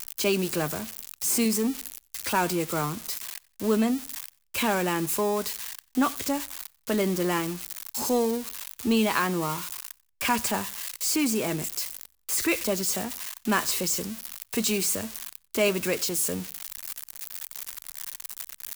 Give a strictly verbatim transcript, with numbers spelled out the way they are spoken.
Jamie Glover, Susan, Claudia Grant, Woman, Carol Ann Ford, Nocta, Belinda Lang, Hall, Mina Anwar, Kata, Susie Emmett, script editor, Matt Fitton, producer, David Richardson.